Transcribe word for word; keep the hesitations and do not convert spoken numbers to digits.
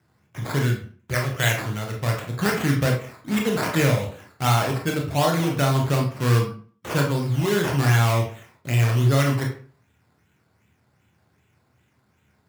considered Democrats in other parts of the country, but even still, uh, it's been the party of Donald Trump for several years now, and he's already